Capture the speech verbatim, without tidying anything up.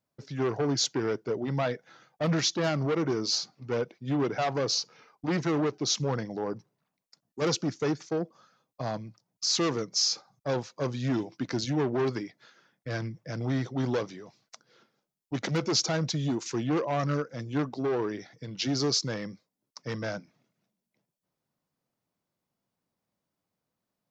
your Holy Spirit, that we might understand what it is that you would have us leave here with this morning, Lord. Let us be faithful um, servants of, of you, because you are worthy, and, and we, we love you. We commit this time to you for your honor and your glory. In Jesus' name, amen.